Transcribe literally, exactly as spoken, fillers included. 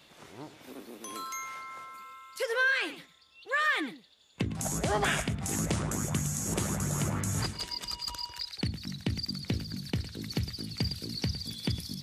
To the mine! Run!